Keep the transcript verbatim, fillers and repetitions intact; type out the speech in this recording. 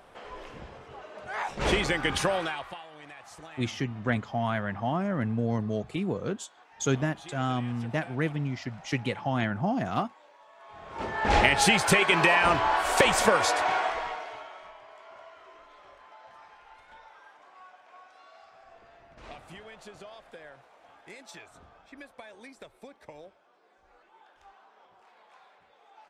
She's in control now following that slam. We should rank higher and higher and more and more keywords, so that um, that revenue should should get higher and higher. And she's taken down face first. A few inches off there. Inches? She missed by at least a foot, Cole.